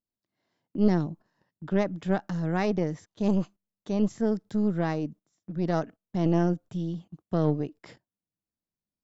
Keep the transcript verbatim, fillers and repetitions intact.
Now, Grab dr- uh, riders can cancel two rides without penalty per week.